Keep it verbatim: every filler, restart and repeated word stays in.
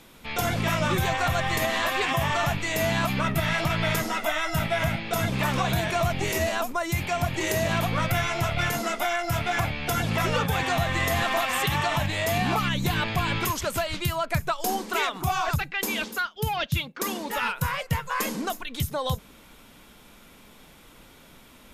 Ее голодев, его голодев. Лабе, лабе, лабе, лабе. Только в моей голоде, в моей голоде. Лабе, лабе, лабе, лабе. Только в любой голове, во всей голове. Моя подружка заявила как-то утром: это, конечно, очень круто. Давай, давай. Напрягись на лоб.